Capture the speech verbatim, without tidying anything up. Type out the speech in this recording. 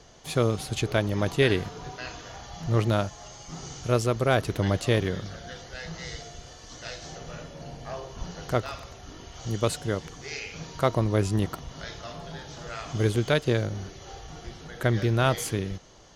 все сочетание материи. Нужно разобрать эту материю, как небоскреб, как он возник. В результате комбинации